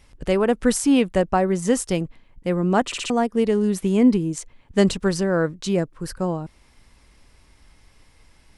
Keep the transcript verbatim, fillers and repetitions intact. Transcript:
but they would have perceived that by resisting, they were much more likely to lose the Indies than to preserve Guipúzcoa.